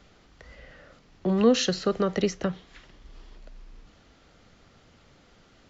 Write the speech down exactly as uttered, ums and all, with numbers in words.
умножь шестьсот на триста